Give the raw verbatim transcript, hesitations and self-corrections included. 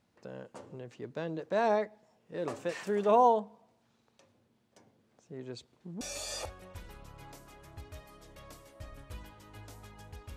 That, and if you bend it back, it'll fit through the hole. So you just...